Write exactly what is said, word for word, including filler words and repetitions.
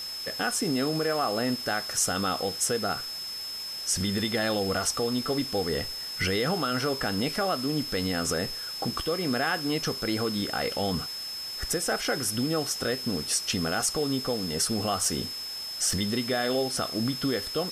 asi neumrela len tak sama od seba. Svidrigajlov Raskolníkovi povie, že jeho manželka nechala Duni peniaze, ku ktorým rád niečo prihodí aj on. Chce sa však s Duňou stretnúť, s čím Raskolníkov nesúhlasí. Svidrigajlov sa ubytuje v tom